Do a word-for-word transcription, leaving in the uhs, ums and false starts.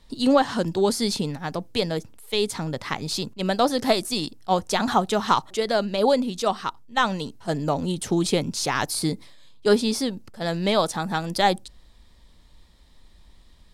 因为很多事情啊都变得非常的弹性，你们都是可以自己哦讲好就好，觉得没问题就好，让你很容易出现瑕疵，尤其是可能没有常常在